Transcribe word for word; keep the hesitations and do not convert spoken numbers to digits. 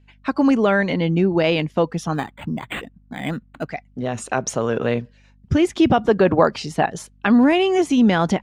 how can we learn in a new way and focus on that connection, right? Okay. Yes, absolutely. Please keep up the good work, she says. I'm writing this email to